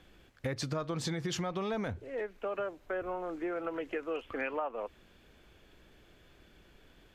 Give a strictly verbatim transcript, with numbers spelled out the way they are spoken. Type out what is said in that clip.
Έτσι θα τον συνηθίσουμε να τον λέμε. Ε, τώρα παίρνουν δύο νόμοι και εδώ στην Ελλάδα.